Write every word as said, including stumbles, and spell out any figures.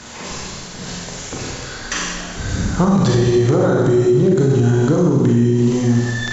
Андрей Воробей, не гоняй голубей.